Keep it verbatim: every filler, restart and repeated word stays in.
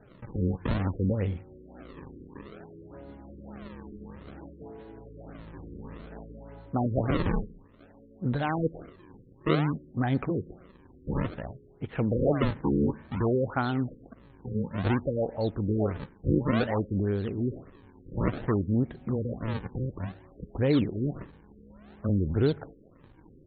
หูตาหูบ่อยMy wife draait in mijn club. Ik gebruik de voer doorgaan, drietal open deuren. Hoe van de open deuren is, dat geeft niet door de aan te trekken. De tweede is, en de druk